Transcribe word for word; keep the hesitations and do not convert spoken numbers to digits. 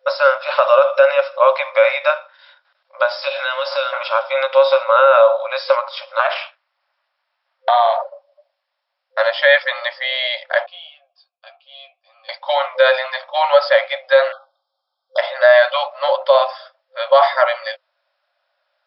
مثلا في حضارات تانية في كواكب بعيدة بس احنا مثلا مش عارفين نتواصل معاها او لسه ما اكتشفناهاش. اه انا شايف ان في اكيد اكيد ان الكون ده، لان الكون واسع جدا، احنا يا دوب نقطة في بحر من